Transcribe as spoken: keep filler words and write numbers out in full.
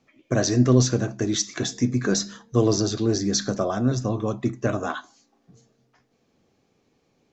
Presenta les característiques típiques de les esglésies catalanes del gòtic tardà.